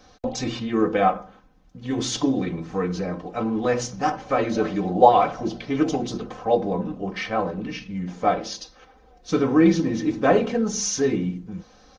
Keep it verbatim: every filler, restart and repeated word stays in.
to hear about your schooling, for example, unless that phase of your life was pivotal to the problem or challenge you faced. So the reason is, if they can see